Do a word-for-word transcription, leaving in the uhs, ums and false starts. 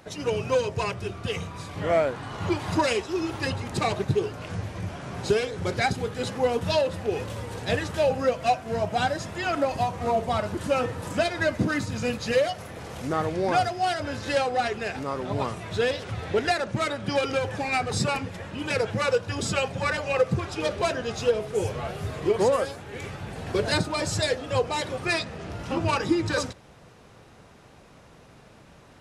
But you don't know about the things. Right. You crazy. Who you think you talking to? See? But that's what this world goes for. And there's no real uproar about it. Still no uproar about it because none of them priests is in jail. Not a one. Not a one of them is in jail right now. Not a one. See? But let a brother do a little crime or something. You let a brother do something, boy, they want to put you up under the jail for it. You know what I'm saying? But that's why I said, you know, Michael Vick, he wanted, he just